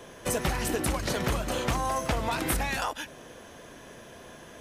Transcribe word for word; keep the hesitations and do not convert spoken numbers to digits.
to pass the torch and put on for my town.